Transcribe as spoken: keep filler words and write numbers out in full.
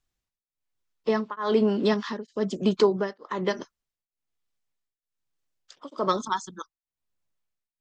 Yang paling yang harus wajib dicoba tuh ada nggak? Aku suka banget sama seblak.